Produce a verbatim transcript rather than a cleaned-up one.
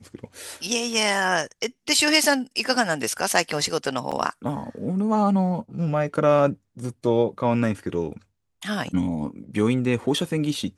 ですけど。いやいや、え、で、周平さん、いかがなんですか最近お仕事の方は？あ、俺はあの、もう前からずっと変わんないんですけど、はい。あの、病院で放射線技師っ